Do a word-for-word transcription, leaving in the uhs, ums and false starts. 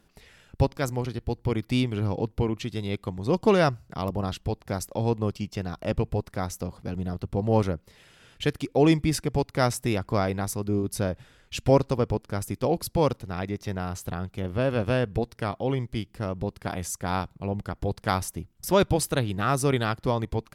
Podcast môžete podporiť tým, že ho odporúčite niekomu z okolia, alebo náš podcast ohodnotíte na Apple Podcastoch, veľmi nám to pomôže. Všetky olympijské podcasty, ako aj nasledujúce športové podcasty Talksport nájdete na stránke w w w bodka olympic bodka es ka lomka podcasty. Svoje postrehy, názory na aktuálny podcast